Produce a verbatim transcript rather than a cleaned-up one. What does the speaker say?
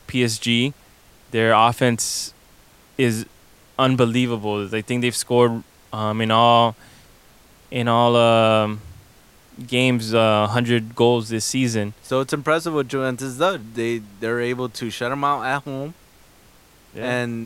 P S G, their offense is unbelievable. I think they've scored um, in all in all um, games uh, one hundred goals this season. So it's impressive what Juventus does. They they're able to shut them out at home, yeah. and